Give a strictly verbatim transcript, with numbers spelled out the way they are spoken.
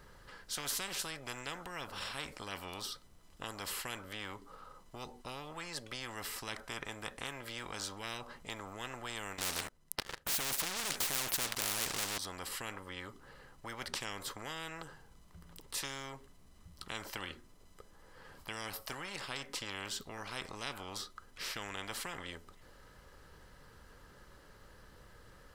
So essentially, the number of height levels on the front view will always be reflected in the end view as well in one way or another. So if we were to count up the height levels on the front view, we would count one, two, and three. There are three height tiers or height levels shown in the front view.